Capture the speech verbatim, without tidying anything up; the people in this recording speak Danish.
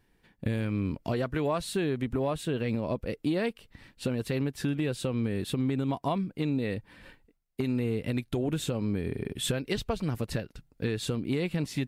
Øhm, og jeg blev også, vi blev også ringet op af Erik, som jeg talte med tidligere, som, øh, som mindede mig om en, øh, en øh, anekdote, som øh, Søren Espersen har fortalt. Øh, som Erik han siger,